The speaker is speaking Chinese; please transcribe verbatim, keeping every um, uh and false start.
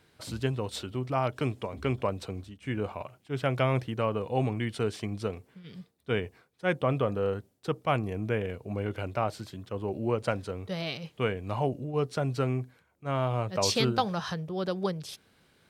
时间轴尺度拉得更短更短程级去就好了。就像刚刚提到的欧盟绿色新政、嗯、对，在短短的这半年内我们有一个很大的事情叫做乌俄战争，对对，然后乌俄战争那导致牵动了很多的问题，